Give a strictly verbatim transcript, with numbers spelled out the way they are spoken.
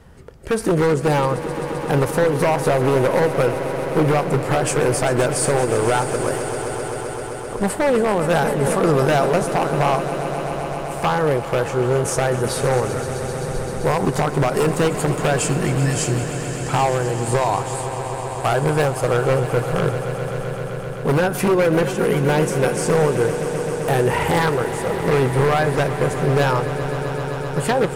Piston goes down and the full exhaust valve being to open, we drop the pressure inside that cylinder rapidly. Before we go with that, any further with that, let's talk about firing pressures inside the cylinder. Well, we talked about intake, compression, ignition, power, and exhaust. Five events that are going to occur. When that fuel air mixture ignites in that cylinder and hammers, it really drives that piston down, the kind of